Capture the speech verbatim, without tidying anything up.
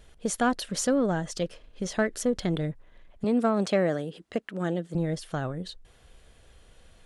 His thoughts were so elastic, his heart so tender, and involuntarily he picked one of the nearest flowers.